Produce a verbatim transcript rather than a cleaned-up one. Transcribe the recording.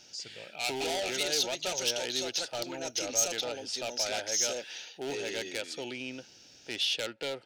ਜਿਹੜਾ ਇਹ ਵਾਧਾ ਹੋਇਆ ਇਹਦੇ ਵਿੱਚ ਸਾਨੂੰ ਜ਼ਿਆਦਾ ਜਿਹੜਾ ਹਿੱਸਾ ਪਾਇਆ ਹੈਗਾ ਉਹ ਹੈਗਾ ਗੈਸੋਲੀਨ ਤੇ ਸ਼ੈਲਟਰ